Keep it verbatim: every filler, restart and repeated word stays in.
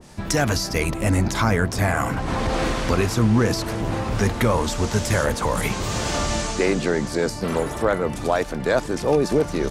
devastate an entire town. But it's a risk that goes with the territory. Danger exists and the threat of life and death is always with you.